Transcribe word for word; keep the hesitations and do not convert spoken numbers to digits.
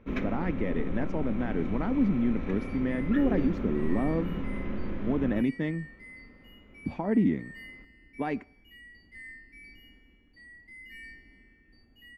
But I get it, and that's all that matters. When I was in university, man, you know what I used to love more than anything? Partying. Like,